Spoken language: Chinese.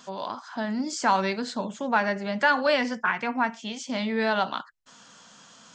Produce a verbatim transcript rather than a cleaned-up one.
我很小的一个手术吧，在这边，但我也是打电话提前约了嘛。